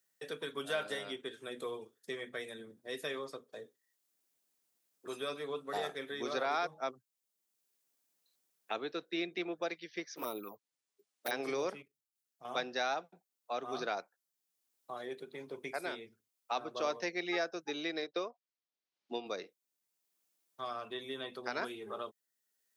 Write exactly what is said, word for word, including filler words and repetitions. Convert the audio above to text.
तो फिर गुजरात जाएंगी, फिर नहीं तो सेमीफाइनल में, ऐसा ही हो सकता है। गुजरात भी बहुत बढ़िया खेल रही है। गुजरात अब अभी तो तीन टीम ऊपर की फिक्स मान लो, बैंगलोर, पंजाब और गुजरात। हाँ ये तो तीन तो फिक्स है ना। अब चौथे के लिए या तो दिल्ली नहीं तो मुंबई। हाँ दिल्ली नहीं तो मुंबई है बराबर।